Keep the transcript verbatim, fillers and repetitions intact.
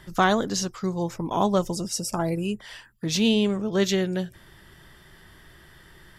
violent disapproval from all levels of society, regime, religion,